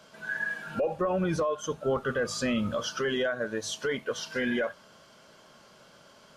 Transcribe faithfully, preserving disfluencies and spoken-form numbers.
Bob Brown is also quoted as saying, Australia has a straight Australia.